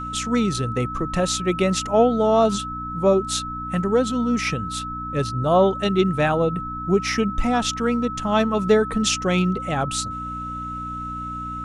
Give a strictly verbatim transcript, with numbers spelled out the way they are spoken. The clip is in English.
this reason they protested against all laws, votes, and resolutions as null and invalid which should pass during the time of their constrained absence.